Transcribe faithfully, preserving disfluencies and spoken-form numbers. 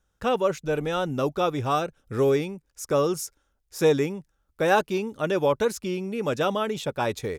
આખા વર્ષ દરમિયાન નૌકાવિહાર, રોઈંગ, સ્કલ્સ, સેલિંગ, કયાકિંગ અને વોટર સ્કીઈંગની મજા માણી શકાય છે.